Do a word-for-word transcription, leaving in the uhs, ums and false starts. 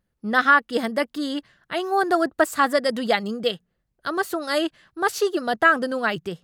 ꯅꯍꯥꯛꯀꯤ ꯍꯟꯗꯛꯀꯤ ꯑꯩꯉꯣꯟꯗ ꯎꯠꯄ ꯁꯥꯖꯠ ꯑꯗꯨ ꯌꯥꯅꯤꯡꯗꯦ ꯑꯃꯁꯨꯡ ꯑꯩ ꯃꯁꯤꯒꯤ ꯃꯇꯥꯡꯗ ꯅꯨꯡꯉꯥꯏꯇꯦ꯫